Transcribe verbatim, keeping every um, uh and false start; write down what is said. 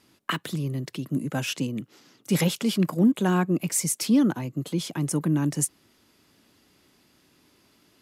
ablehnend gegenüberstehen. Die rechtlichen Grundlagen existieren eigentlich, ein sogenanntes